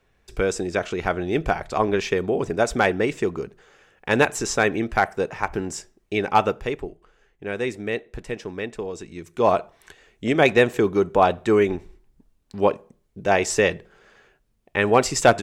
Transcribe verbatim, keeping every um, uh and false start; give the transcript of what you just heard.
person is actually having an impact. I'm going to share more with him. That's made me feel good. And that's the same impact that happens in other people. You know, these men- potential mentors that you've got, you make them feel good by doing what they said. And once you start